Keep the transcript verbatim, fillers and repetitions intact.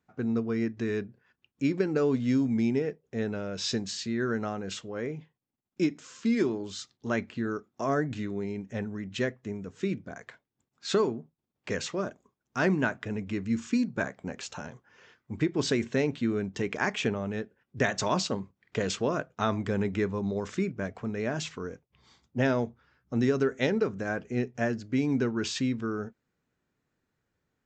happen the way it did, even though you mean it in a sincere and honest way, it feels like you're arguing and rejecting the feedback. So guess what? I'm not going to give you feedback next time. When people say thank you and take action on it, that's awesome. Guess what? I'm going to give them more feedback when they ask for it. Now, on the other end of that, it, as being the receiver,